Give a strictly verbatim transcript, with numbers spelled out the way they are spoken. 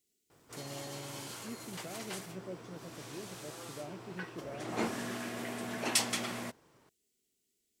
Então, isso em casa, você já pode tirar essa cabeça, pode estudar antes de a gente chegar.